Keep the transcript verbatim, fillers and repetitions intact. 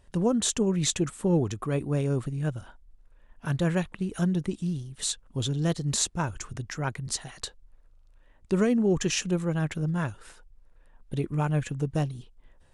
The one story stood forward a great way over the other, and directly under the eaves was a leaden spout with a dragon's head. The rainwater should have run out of the mouth, but it ran out of the belly,